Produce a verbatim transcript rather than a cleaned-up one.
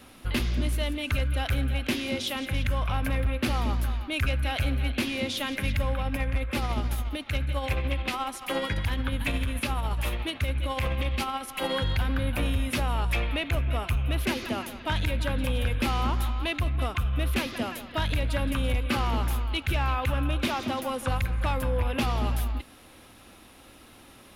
Me say me get a invitation to go America. Me get a invitation to go America. Me take out me passport and me visa. Me take out me passport and me visa. Me book a, me flight a, pa air Jamaica. Me book a, me flight a, pa air Jamaica. The car when me charter was a Corolla.